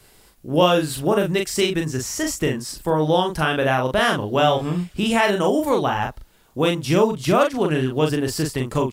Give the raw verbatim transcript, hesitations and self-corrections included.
was one of Nick Saban's assistants for a long time at Alabama. Well, mm-hmm. he had an overlap when Joe Judge was an assistant coach